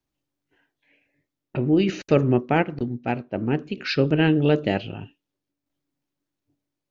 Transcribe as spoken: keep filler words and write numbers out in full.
Avui forma part d'un parc temàtic sobre Anglaterra.